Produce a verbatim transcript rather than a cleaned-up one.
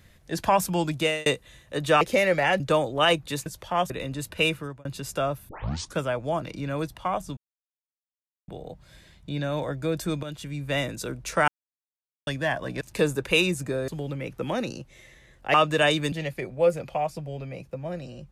It's possible to get a job I can't imagine don't like, just it's possible, and just pay for a bunch of stuff just because I want it. You know, it's possible. You know, or go to a bunch of events or travel like that. Like, it's because the pay is good. It's possible to make the money. I doubt that I even if it wasn't possible to make the money.